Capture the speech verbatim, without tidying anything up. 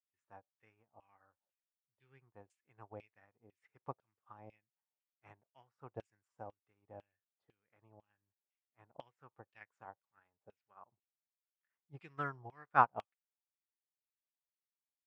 is that they are doing this in a way that is HIPAA compliant and also doesn't sell data to anyone and also protects our clients as well. You can learn more about